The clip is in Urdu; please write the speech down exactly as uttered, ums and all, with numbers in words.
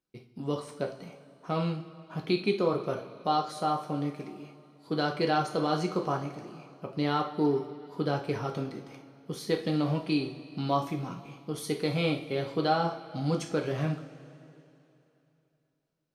وقف کرتے ہیں۔ ہم حقیقی طور پر پاک صاف ہونے کے لیے، خدا کی راستہ بازی کو پانے کے لیے اپنے آپ کو خدا کے ہاتھوں میں دے دیں، اس سے اپنے گناہوں کی معافی مانگیں، اس سے کہیں اے خدا مجھ پر رحم